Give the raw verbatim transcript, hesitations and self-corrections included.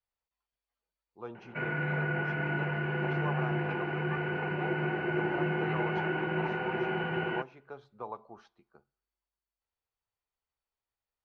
L'enginyeria acústica és la branca del departament que tracta de les aplicacions tecnològiques de l'acústica.